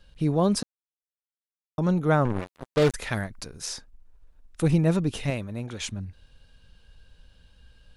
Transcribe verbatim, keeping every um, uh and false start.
He wanted common ground with both characters, for he never became an Englishman.